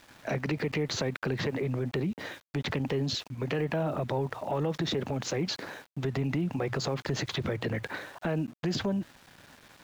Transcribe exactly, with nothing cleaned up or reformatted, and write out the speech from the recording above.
aggregated site collection inventory, which contains metadata about all of the SharePoint sites within the Microsoft three sixty-five tenant. And this one